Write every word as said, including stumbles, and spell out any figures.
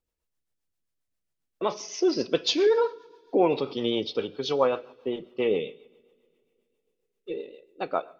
まあ、そうですね。まあ、中学校の時にちょっと陸上はやっていて、で、なんか、